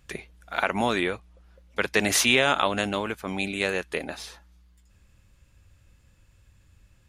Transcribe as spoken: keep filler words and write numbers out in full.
Harmodio pertenecía a una noble familia de Atenas.